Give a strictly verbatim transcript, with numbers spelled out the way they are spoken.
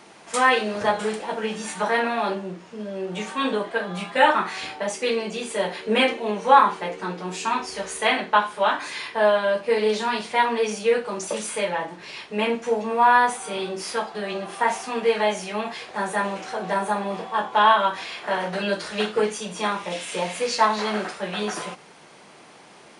Toi, ils nous applaudissent vraiment du fond du cœur parce qu'ils nous disent, même on voit en fait quand on chante sur scène parfois euh, que les gens ils ferment les yeux comme s'ils s'évadent. Même pour moi, c'est une sorte de une façon d'évasion dans un, dans un monde à part euh, de notre vie quotidienne en fait. C'est assez chargé notre vie. Sur